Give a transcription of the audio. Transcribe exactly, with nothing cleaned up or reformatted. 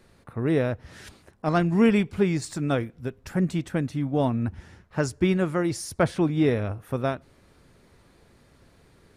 career. And I'm really pleased to note that twenty twenty-one has been a very special year for that